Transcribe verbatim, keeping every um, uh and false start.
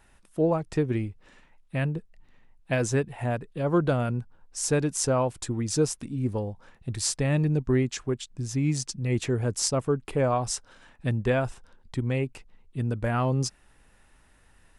full activity, and, as it had ever done, set itself to resist the evil and to stand in the breach which diseased nature had suffered chaos and death to make in the bounds